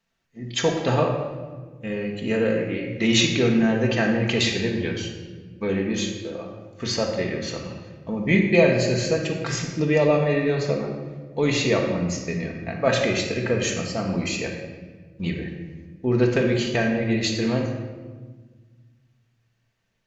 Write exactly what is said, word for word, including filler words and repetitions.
çok daha e, yara, değişik yönlerde kendini keşfedebiliyorsun. Böyle bir e, fırsat veriyor sana. Ama büyük bir yerde çalışsan çok kısıtlı bir alan veriliyor sana. O işi yapman isteniyor. Yani başka işlere karışma, sen bu işi yap gibi. Burada tabii ki kendini geliştirmen